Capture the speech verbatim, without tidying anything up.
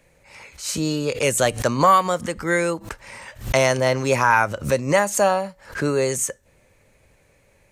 She is like the mom of the group. And then we have Vanessa, who is